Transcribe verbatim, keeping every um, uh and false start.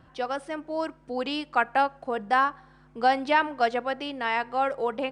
जगतसिंहपुर, पुरी, कटक, खोर्धा, गंजाम, गजपति, नयागढ़ और